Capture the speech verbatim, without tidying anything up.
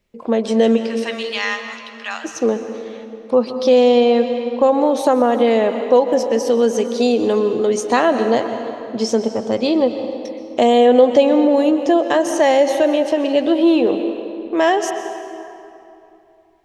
com uma dinâmica familiar muito próxima, porque como só mora poucas pessoas aqui no, no estado, né, de Santa Catarina, é, eu não tenho muito acesso à minha família do Rio, mas